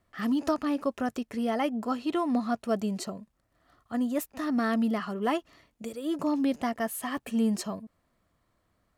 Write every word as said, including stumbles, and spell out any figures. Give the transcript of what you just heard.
हामी तपाईँको प्रतिक्रियालाई गहिरो महत्त्व दिन्छौँ अनि यस्ता मामिलाहरूलाई धेरै गम्भीरताका साथ लिन्छौँ।